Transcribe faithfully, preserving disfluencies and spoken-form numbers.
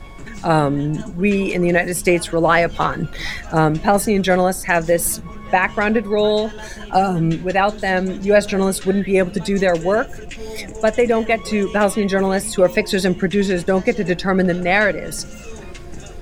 um, we in the United States rely upon. Um, Palestinian journalists have this backgrounded role. Um, without them, U S journalists wouldn't be able to do their work, but they don't get to, Palestinian journalists who are fixers and producers don't get to determine the narratives